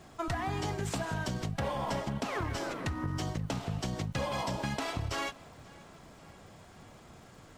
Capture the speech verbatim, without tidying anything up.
I'm riding in the sun.